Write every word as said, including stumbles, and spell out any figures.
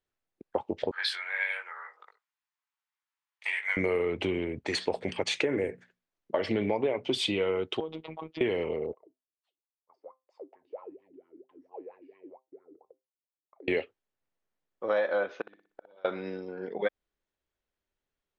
parcours professionnel, et même euh, de, des sports qu'on pratiquait. Mais bah, je me demandais un peu si euh, toi, de ton côté, euh, ailleurs. Ouais, euh, salut. Euh, ouais,